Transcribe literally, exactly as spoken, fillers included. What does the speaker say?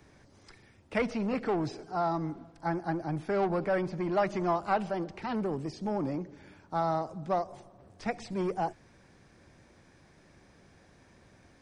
Katie Nichols um, and, and, and Phil were going to be lighting our Advent candle this morning, uh, but text me at